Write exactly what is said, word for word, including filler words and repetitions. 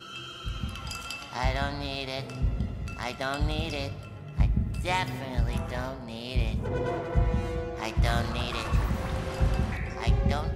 I don't need it. I don't need it. I definitely don't need it. I don't need it. I don't